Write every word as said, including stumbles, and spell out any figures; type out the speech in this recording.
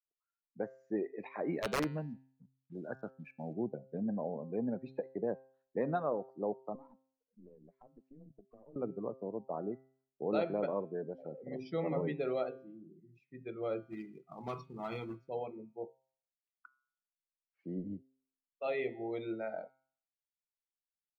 بس الحقيقة دايمًا للأسف مش موجودة، لإن ما لإن ما فيش تأكيدات، لإن أنا لو لو اقتنعت ل لحد فيهم كنت هاقول لك دلوقتي وأرُد عليك وأقول لك لا طيب الأرض يا باشا مش هُم في دلوقتي مش في دلوقتي أقمار صناعية بتصوّر من فوق؟ في. طيب وال